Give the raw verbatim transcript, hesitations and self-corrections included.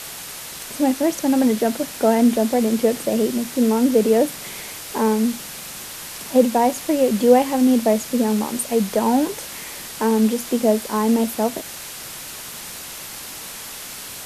So my first one, I'm going to jump go ahead and jump right into it because I hate making long videos. Um, advice for you. Do I have any advice for young moms? I don't, um, just because I myself